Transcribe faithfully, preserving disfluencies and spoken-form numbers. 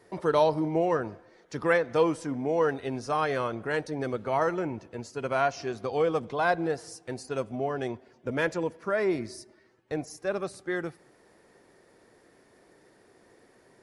comfort all who mourn, to grant those who mourn in Zion, granting them a garland instead of ashes, the oil of gladness instead of mourning, the mantle of praise instead of a spirit of